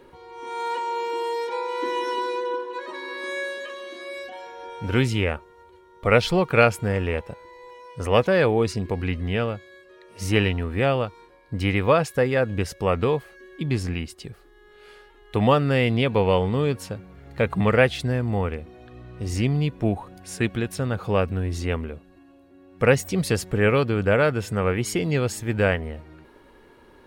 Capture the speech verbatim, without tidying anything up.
Друзья, прошло красное лето. Золотая осень побледнела, зелень увяла, дерева стоят без плодов и без листьев. Туманное небо волнуется, как мрачное море. Зимний пух сыплется на хладную землю. Простимся с природой до радостного весеннего свидания.